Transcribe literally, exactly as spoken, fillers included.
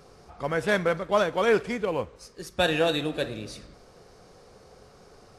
Come sempre, qual è, qual è il titolo? Sparirò di Luca Di Risio.